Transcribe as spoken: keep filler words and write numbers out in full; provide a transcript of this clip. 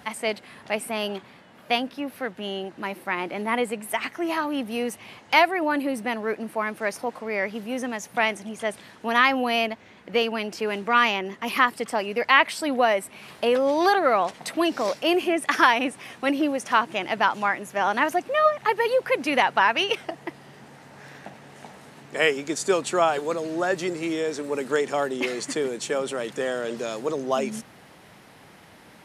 message by saying, thank you for being my friend. And that is exactly how he views everyone who's been rooting for him for his whole career. He views them as friends, and he says, when I win, they win too. And Brian, I have to tell you, there actually was a literal twinkle in his eyes when he was talking about Martinsville. And I was like, no, I bet you could do that, Bobby. Hey, he could still try. What a legend he is, and what a great heart he is, too. It shows right there, and uh, what a life.